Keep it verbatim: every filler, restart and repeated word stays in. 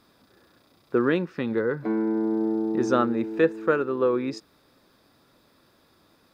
The ring finger is on the fifth fret of the low E